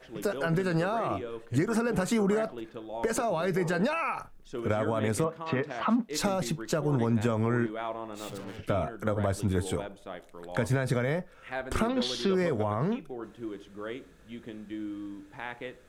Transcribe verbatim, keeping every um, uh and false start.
안 되잖냐? 예루살렘 다시 우리가 뺏어와야 되잖냐? 라고 하면서 제삼 차 십자군 원정을 시켰다라고 말씀드렸죠. 그러니까 지난 시간에 프랑스의 왕